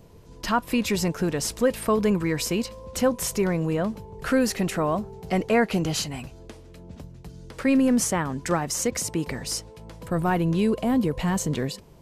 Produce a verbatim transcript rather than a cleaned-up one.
Top features include a split folding rear seat, tilt steering wheel, cruise control, and air conditioning. Premium sound drives six speakers, providing you and your passengers